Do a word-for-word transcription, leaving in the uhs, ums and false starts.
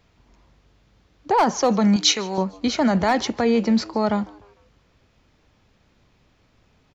Да особо ничего, еще на дачу поедем скоро.